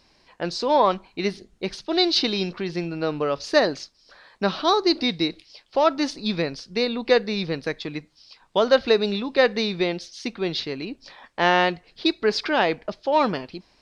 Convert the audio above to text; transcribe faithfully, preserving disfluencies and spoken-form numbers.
and so on. It is exponentially increasing the number of cells. Now how they did it? For these events, they look at the events actually. Walter Fleming looked at the events sequentially, and he prescribed a format. He